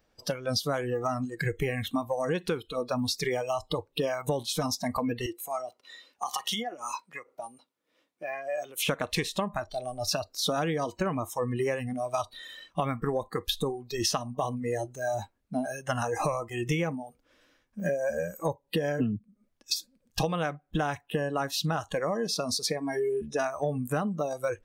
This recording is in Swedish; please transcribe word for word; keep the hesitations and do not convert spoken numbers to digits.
eller en Sverigevänlig gruppering som har varit ute och demonstrerat och eh, våldsvänstern kommer dit för att attackera gruppen eh, eller försöka tysta dem på ett eller annat sätt, så är det ju alltid de här formuleringarna av att av en bråk uppstod i samband med eh, den här högerdemon. Eh, och eh, mm. tar man den här Black Lives Matter-rörelsen så ser man ju det omvända över